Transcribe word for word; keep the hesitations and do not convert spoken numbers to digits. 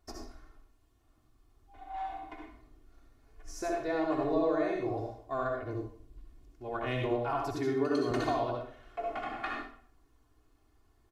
set down at a lower angle, or at a lower angle, altitude, whatever you want to call it,